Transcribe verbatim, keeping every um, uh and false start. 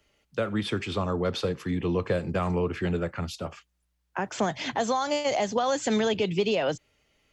that research is on our website for you to look at and download if you're into that kind of stuff. Excellent. As long as, as well as some really good videos.